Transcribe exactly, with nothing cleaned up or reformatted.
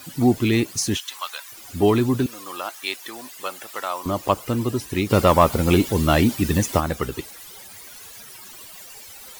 വൂപ്പിലെ സൃഷ്ടി മകൻ ബോളിവുഡിൽ നിന്നുള്ള ഏറ്റവും ബന്ധപ്പെടാവുന്ന പത്തൊൻപത് സ്ത്രീ കഥാപാത്രങ്ങളിൽ ഒന്നായി ഇതിനെ സ്ഥാനപ്പെടുത്തി.